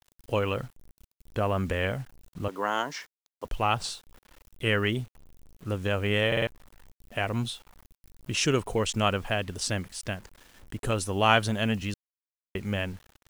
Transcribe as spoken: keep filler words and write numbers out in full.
Euler, D'Alembert, Lagrange, Laplace, Airy, Leverrier, atoms. We should, of course, not have had to the same extent, because the lives and energies of great men